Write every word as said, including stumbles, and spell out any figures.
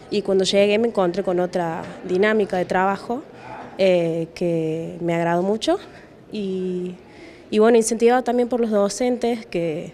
Y cuando llegué me encontré con otra dinámica de trabajo eh, que me agradó mucho y, y bueno, incentivado también por los docentes que,